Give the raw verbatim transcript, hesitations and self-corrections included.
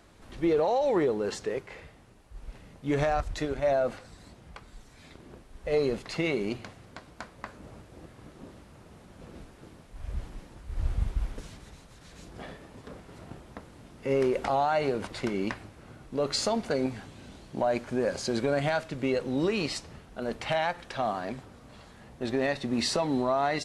To be at all realistic, you have to have A of t ai of t looks something like this. There's going to have to be at least an attack time. There's going to have to be some rise